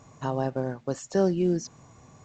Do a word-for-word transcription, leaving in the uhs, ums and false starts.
however, was still used